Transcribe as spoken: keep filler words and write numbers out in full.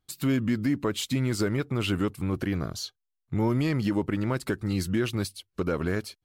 Чувство беды почти незаметно живет внутри нас. Мы умеем его принимать как неизбежность, подавлять